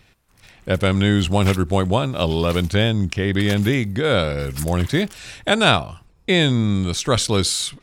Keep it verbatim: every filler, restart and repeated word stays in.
F M News one hundred point one, eleven ten K B N D. Good morning to you. And now, in the stressless